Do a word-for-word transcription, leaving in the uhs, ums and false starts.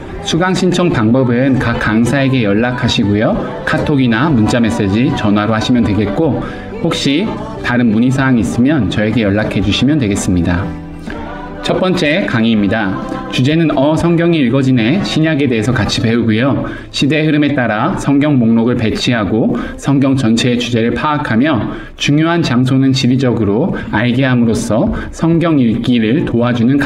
수강 신청 방법은 각 강사에게 연락하시고요. 카톡이나 문자메시지, 전화로 하시면 되겠고 혹시 다른 문의사항이 있으면 저에게 연락해 주시면 되겠습니다. 첫 번째 강의입니다. 주제는 어 성경이 읽어지네 신약에 대해서 같이 배우고요. 시대의 흐름에 따라 성경 목록을 배치하고 성경 전체의 주제를 파악하며 중요한 장소는 지리적으로 알게 함으로써 성경 읽기를 도와주는